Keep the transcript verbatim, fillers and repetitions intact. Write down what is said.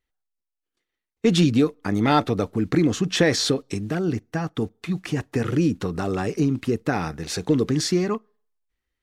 Egidio, animato da quel primo successo e dallettato più che atterrito dalla empietà del secondo pensiero,